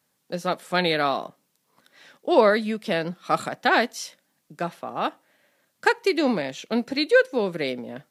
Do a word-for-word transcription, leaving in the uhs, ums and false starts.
It's not funny at all. Or you can хохотать, гафа, как ты думаешь, он придет вовремя?